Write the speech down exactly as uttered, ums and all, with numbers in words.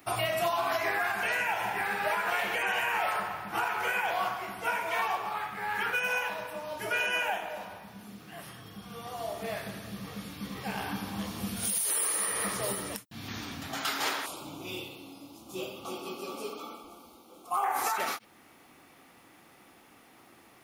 It's all right here. Come in. Get out. Lock in. Lock out. Come in. Come in. Oh, man. So,